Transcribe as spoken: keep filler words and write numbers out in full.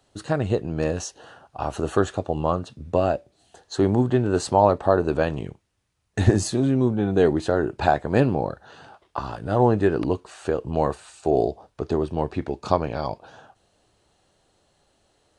was kind of hit and miss uh, for the first couple months. But so we moved into the smaller part of the venue. As soon as we moved into there, we started to pack them in more. Uh, not only did it look more full, but there was more people coming out.